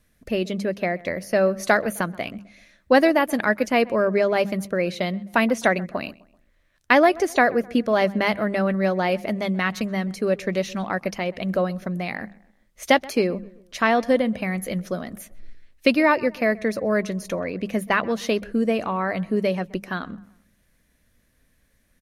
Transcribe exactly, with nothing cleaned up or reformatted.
page into a character, so start with something. Whether that's an archetype or a real-life inspiration, find a starting point. I like to start with people I've met or know in real life and then matching them to a traditional archetype and going from there. Step two, childhood and parents' influence. Figure out your character's origin story because that will shape who they are and who they have become.